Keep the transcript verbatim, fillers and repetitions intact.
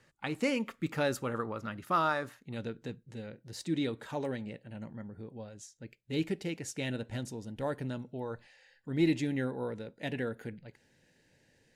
I think because whatever it was, ninety-five, you know, the, the the the studio coloring it, and I don't remember who it was, like they could take a scan of the pencils and darken them, or Romita Junior or the editor could like